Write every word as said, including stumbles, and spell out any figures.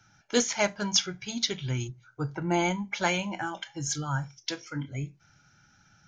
This happens repeatedly with the man playing out his life differently.